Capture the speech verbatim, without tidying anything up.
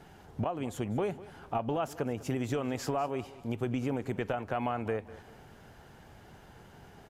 Баловень судьбы, обласканный телевизионной славой, непобедимый капитан команды